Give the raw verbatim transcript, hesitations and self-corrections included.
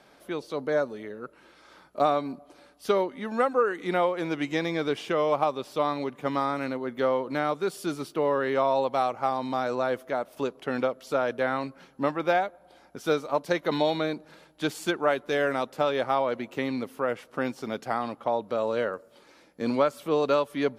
I feel so badly here. Um, so you remember, you know, in the beginning of the show how the song would come on and it would go, now this is a story all about how my life got flipped, turned upside down. Remember that? It says, I'll take a moment, just sit right there, and I'll tell you how I became the Fresh Prince in a town called Bel Air. In West Philadelphia,